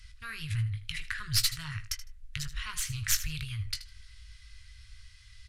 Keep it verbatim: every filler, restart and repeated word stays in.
nor even, if it comes to that, as a passing expedient.